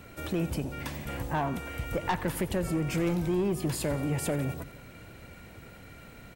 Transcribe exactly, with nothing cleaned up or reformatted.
plating. Um, the aqua fritters, you drain these, you serve, you're serving